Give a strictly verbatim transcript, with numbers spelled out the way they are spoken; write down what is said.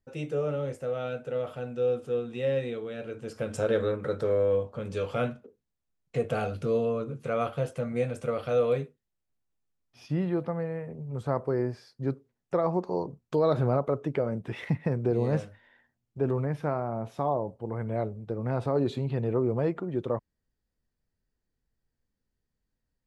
ratito, ¿no? Estaba trabajando todo el día y digo, voy a descansar y hablar un rato con Johan. ¿Qué tal? ¿Tú trabajas también? ¿Has trabajado hoy? Sí, yo también, o sea, pues yo trabajo todo- toda la semana prácticamente, de lunes, Ya. de lunes a sábado, por lo general. De lunes a sábado yo soy ingeniero biomédico y yo trabajo.